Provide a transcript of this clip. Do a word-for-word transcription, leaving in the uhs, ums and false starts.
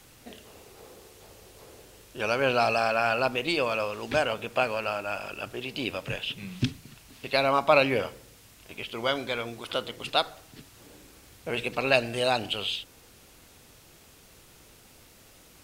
Io l'avevo la, la, la, l'aperitivo, l'ubero che pago la, la, l'aperitivo presso. Mm. Perché eravamo a Paragliò, perché trovavamo che era un costat e costat, perché parlavamo di lances.